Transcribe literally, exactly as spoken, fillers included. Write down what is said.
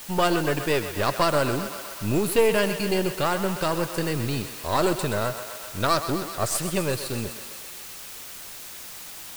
కుటుంబాలు నడిపే వ్యాపారాలు మూసేయడానికి నేను కారణం కావచ్చనే మీ ఆలోచన నాకు అసహ్యం వేస్తుంది.